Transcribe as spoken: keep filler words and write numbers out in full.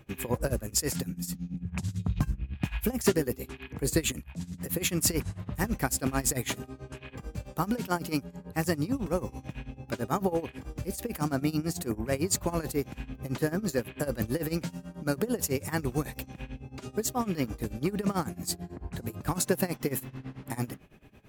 for urban systems. Flexibility, precision, efficiency, and customization. Public lighting has a new role, but above all, it's become a means to raise quality in terms of urban living, mobility, and work, responding to new demands to be cost-effective and